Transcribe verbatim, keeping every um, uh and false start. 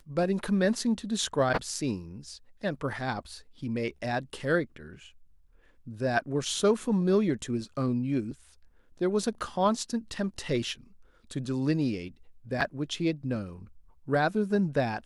But in commencing to describe scenes, and perhaps he may add characters, that were so familiar to his own youth, there was a constant temptation to delineate that which he had known, rather than that